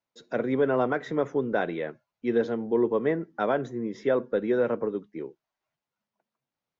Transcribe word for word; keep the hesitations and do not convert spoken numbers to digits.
arriben a la màxima fondària i desenvolupament abans d'iniciar el període reproductiu.